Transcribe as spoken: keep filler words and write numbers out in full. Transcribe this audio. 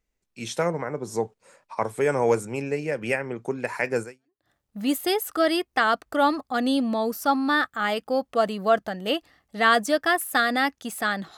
يشتغلوا معانا بالضبط، حرفيًا هو زميل ليّا بيعمل كل حاجة زيي. विशेष गरी तापक्रम अनि मौसममा आएको परिवर्तनले राज्यका साना किसान